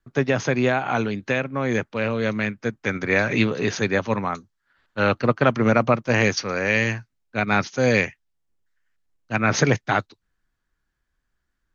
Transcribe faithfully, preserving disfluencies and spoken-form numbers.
Entonces ya sería a lo interno y después obviamente tendría y, y sería formal. Pero creo que la primera parte es eso, es ganarse, ganarse el estatus.